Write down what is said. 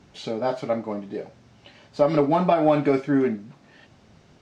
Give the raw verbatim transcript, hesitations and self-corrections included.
So that's what I'm going to do. So I'm going to one by one go through and